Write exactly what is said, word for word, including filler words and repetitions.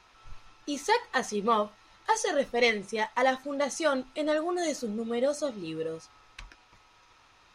Isaac Asimov hace referencia a la Fundación en algunos de sus numerosos libros.